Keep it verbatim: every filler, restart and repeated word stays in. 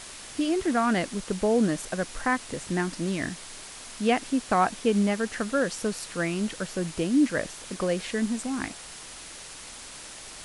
He entered on it with the boldness of a practised mountaineer, yet he thought he had never traversed so strange or so dangerous a glacier in his life.